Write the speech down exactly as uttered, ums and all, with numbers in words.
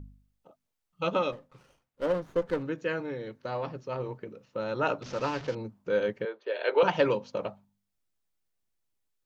اه اه بس هو كان بيت يعني بتاع واحد صاحبي وكده، فلا بصراحة كانت كانت يعني أجواء حلوة بصراحة.